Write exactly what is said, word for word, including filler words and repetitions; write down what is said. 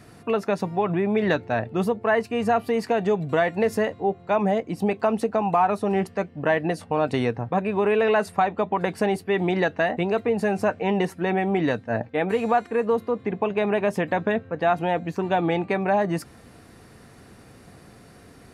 Plus का support भी मिल जाता है। दोस्तों प्राइस के हिसाब से इसका जो ब्राइटनेस है वो कम है, इसमें कम से कम बारह सौ निट्स तक ब्राइटनेस होना चाहिए था। बाकी गोरिल्ला ग्लास फाइव का प्रोटेक्शन इस पे मिल जाता है। फिंगरप्रिंट सेंसर इन डिस्प्ले में मिल जाता है। कैमरे की बात करें दोस्तों, ट्रिपल कैमरे का सेटअप है। पचास मेगापिक्सल का मेन कैमरा है जिस